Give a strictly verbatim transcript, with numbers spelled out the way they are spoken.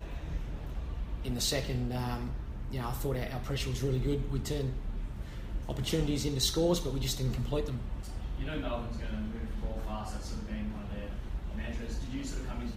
In the second, um, you know, I thought our, our pressure was really good. We turned opportunities into scores, but we just didn't complete them. You know Melbourne's going to move the ball fast. That's sort of been one of their mantras. Did you sort of come into